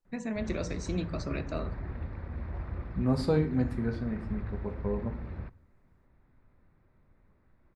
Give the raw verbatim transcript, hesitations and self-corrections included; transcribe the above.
Es ser mentiroso y cínico sobre todo. No soy mentiroso ni cínico, por favor.